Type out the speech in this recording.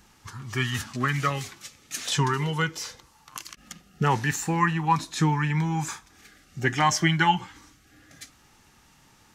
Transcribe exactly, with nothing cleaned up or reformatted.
the window to remove it. Now, before you want to remove the glass window,